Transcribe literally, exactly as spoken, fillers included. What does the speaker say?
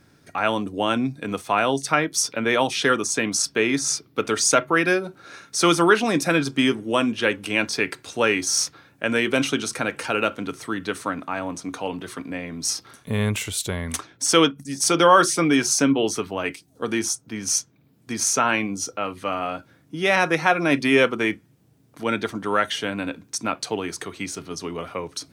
island one in the file types, and they all share the same space, but they're separated. So it was originally intended to be one gigantic place, and they eventually just kind of cut it up into three different islands and called them different names. Interesting. So it, so there are some of these symbols of like, or these these these signs of, uh, yeah, they had an idea, but they went a different direction, and it's not totally as cohesive as we would have hoped.